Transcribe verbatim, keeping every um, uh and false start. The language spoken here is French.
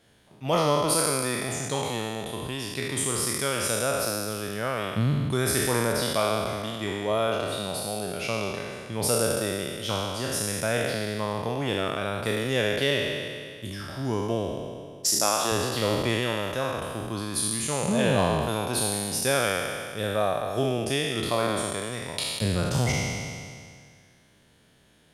Moi, je vois un peu ça comme des consultants qui ont une entreprise, quel que soit le secteur, ils s'adaptent, c'est des ingénieurs, et mmh. ils connaissent les problématiques, par exemple, publiques, des rouages, des financements, des machins, donc ils vont s'adapter. Mais j'ai envie de dire, c'est même pas elle qui met les mains dans le cambouis, elle a, elle a un cabinet avec elle, et du coup, euh, bon, c'est pas Rachida qui va opérer en interne pour proposer des solutions. Elle, elle va représenter son ministère et, et elle va remonter le travail de son cabinet, quoi. Elle va trancher.